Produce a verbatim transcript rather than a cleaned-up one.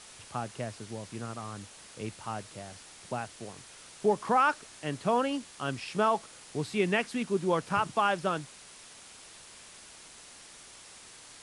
podcast as well if you're not on a podcast platform. For Croc and Tony, I'm Schmelk. We'll see you next week. We'll do our top fives on